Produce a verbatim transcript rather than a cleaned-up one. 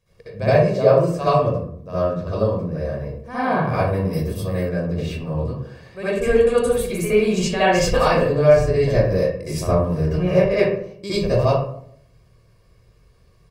Ben hiç yalnız kalmadım. Daha önce kalamadım da yani. Ha. Annem evde, sonra evlendim, eşim oldu. Böyle körüklü otobüs gibi seri ilişkiler yaşadım. Aynen, üniversitedeyken de İstanbul'daydım. Hep hep ilk defa